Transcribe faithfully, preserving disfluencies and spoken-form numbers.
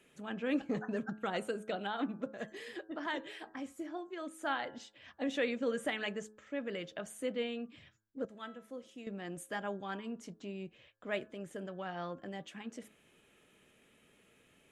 wondering, the price has gone up, but, but I still feel such, I'm sure you feel the same, like this privilege of sitting with wonderful humans that are wanting to do great things in the world, and they're trying to